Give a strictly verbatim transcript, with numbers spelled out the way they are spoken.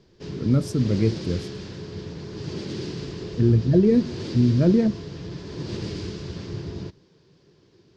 نفس الباجيت يا اسطى. الغاليه الغاليه